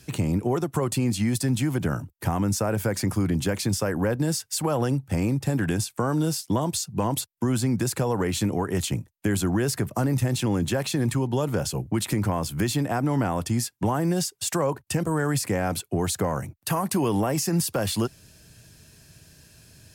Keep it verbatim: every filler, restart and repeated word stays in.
or the proteins used in Juvederm. Common side effects include injection site redness, swelling, pain, tenderness, firmness, lumps, bumps, bruising, discoloration, or itching. There's a risk of unintentional injection into a blood vessel, which can cause vision abnormalities, blindness, stroke, temporary scabs, or scarring. Talk to a licensed specialist.